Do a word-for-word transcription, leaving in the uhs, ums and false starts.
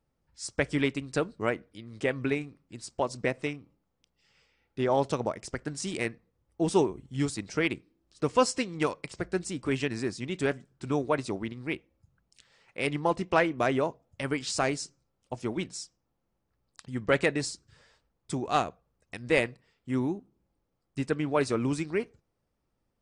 speculating term, right? In gambling, in sports betting, they all talk about expectancy and also used in trading. So the first thing in your expectancy equation is this. You need to have to know what is your winning rate. And you multiply it by your average size of your wins. You bracket this two up. And then you determine what is your losing rate.